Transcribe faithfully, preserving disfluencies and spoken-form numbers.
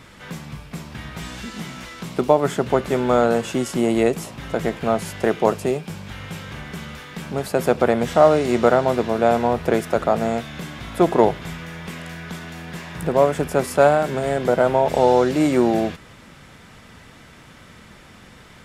Добавивши потім шість яєць, так як у нас три порції, ми все це перемішали і беремо, додаємо три стакани цукру. Добавивши це все, ми беремо олію.